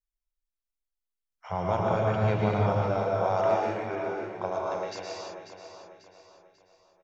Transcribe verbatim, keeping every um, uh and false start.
Алар лагерге барганда баары бир бөлүнүп калат эмеспи?